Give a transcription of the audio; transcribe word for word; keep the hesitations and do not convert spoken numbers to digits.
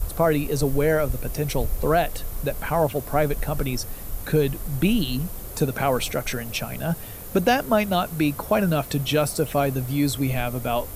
This party is aware of the potential threat that powerful private companies could be to the power structure in China, but that might not be quite enough to justify the views we have about